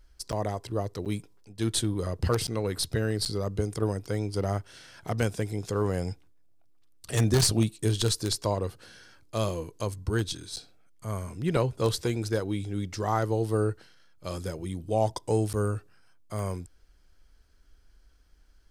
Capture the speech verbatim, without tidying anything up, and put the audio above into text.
thought out throughout the week due to uh, personal experiences that I've been through and things that I, I've been thinking through. And, and this week is just this thought of, of, of bridges. Um, you know, those things that we, we drive over, uh, that we walk over, um,